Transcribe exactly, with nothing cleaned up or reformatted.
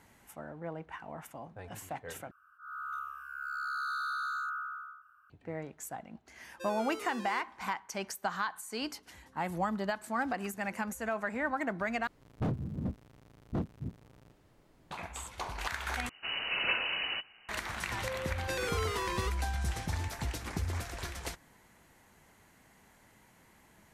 for a really powerful Thank effect from Very exciting. Well, when we come back, Pat takes the hot seat. I've warmed it up for him, but he's going to come sit over here. We're going to bring it on. Yes.